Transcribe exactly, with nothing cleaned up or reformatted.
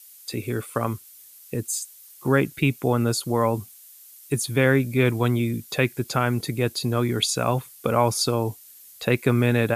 to hear from. It's great people in this world. It's very good when you take the time to get to know yourself, but also take a minute